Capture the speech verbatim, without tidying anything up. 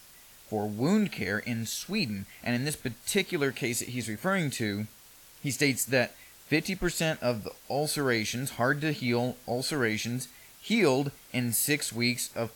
for wound care in Sweden. And in this particular case that he's referring to, he states that fifty percent of the ulcerations, hard to heal ulcerations, healed in six weeks of